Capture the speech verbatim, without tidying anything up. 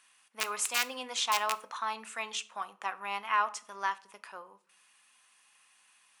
They were standing in the shadow of the pine-fringed point that ran out to the left of the cove.